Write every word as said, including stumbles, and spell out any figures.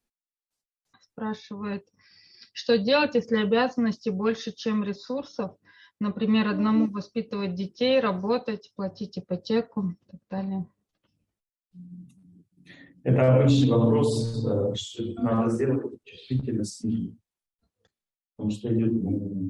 Спрашивает, что делать, если обязанностей больше, чем ресурсов? Например, одному воспитывать детей, работать, платить ипотеку и так далее. Это обычный вопрос, что надо сделать чувствительность, потому что идет